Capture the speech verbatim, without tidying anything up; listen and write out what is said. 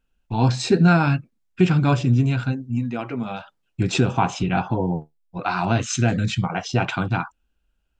哦，现那非常高兴今天和您聊这么有趣的话题，然后我啊，我也期待能去马来西亚尝一下